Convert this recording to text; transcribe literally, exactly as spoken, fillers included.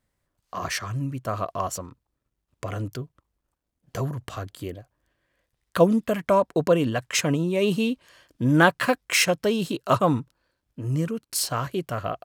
आशान्वितः आसं, परन्तु दौर्भाग्येन कौण्टर्टाप् उपरि लक्षणीयैः नखक्षतैः अहं निरुत्साहितः।